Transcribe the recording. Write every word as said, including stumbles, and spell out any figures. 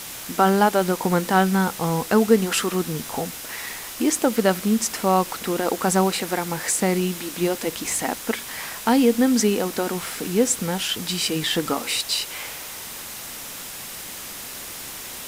Ballada dokumentalna o Eugeniuszu Rudniku. Jest to wydawnictwo, które ukazało się w ramach serii Biblioteki Sepr, a jednym z jej autorów jest nasz dzisiejszy gość.